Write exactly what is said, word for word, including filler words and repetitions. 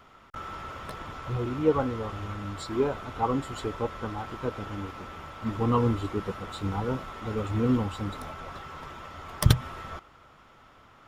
La línia Benidorm-la Nucia acaba en Societat Temàtica Terreneta, amb una longitud aproximada de dos mil nou-cents metres.